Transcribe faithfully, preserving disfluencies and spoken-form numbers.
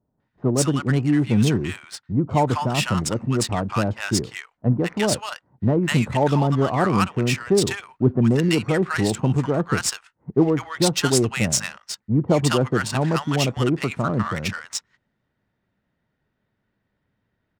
Celebrity, Celebrity interviews, interviews or news, news, you call you the shots, shots on what's in your podcast, podcast queue. And guess, and guess what? what? Now you now can you call, call them on your auto insurance, insurance too, with the Name Your Price tool from Progressive. Progressive. It works, it works just, just the way it sounds. sounds. You tell, you tell Progressive how much you want to pay for car insurance,